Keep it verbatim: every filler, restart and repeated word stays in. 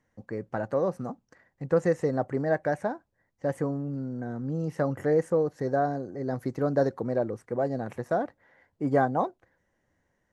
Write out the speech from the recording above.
como que para todos, ¿no? Entonces en la primera casa se hace una misa, un rezo, se da, el anfitrión da de comer a los que vayan a rezar y ya, ¿no?